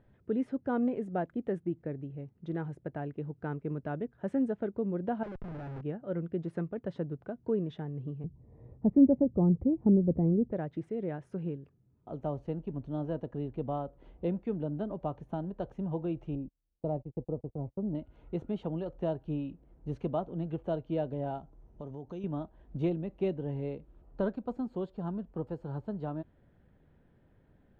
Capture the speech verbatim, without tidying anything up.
Police हुक्काम ने इस बात की तस्दीक कर दी है। जिन्ना हस्पताल के हुक्काम के मुताबिक हसन जफर को मुर्दा हालत में लाया गया और उनके जिस्म पर तशद्दुद का कोई निशान नहीं है। हसन जफर कौन थे, हमें बताएंगे कराची से रियाज सुहेल। अल्ताफ हुसैन की मुतनाज़ा तकरीर के बाद एम क्यू एम लंदन और पाकिस्तान में तकसीम हो गई थी। कराची से प्रोफेसर हसन ने इसमें शमूलियत अख्तियार की, जिसके बाद उन्हें गिरफ्तार किया गया और वो कई माह जेल में कैद रहे। तरक्की पसंद सोच के हामिद प्रोफेसर हसन जामे